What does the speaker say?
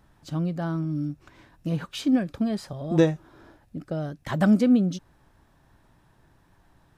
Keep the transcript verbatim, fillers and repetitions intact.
정의당의 혁신을 통해서 네. 그러니까 다당제 민주